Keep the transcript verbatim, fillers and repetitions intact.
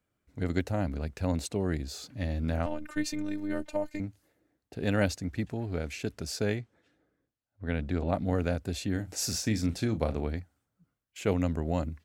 We have a good time. We like telling stories. And now, increasingly, we are talking to interesting people who have shit to say. We're going to do a lot more of that this year. This is season two, by the way, show number one.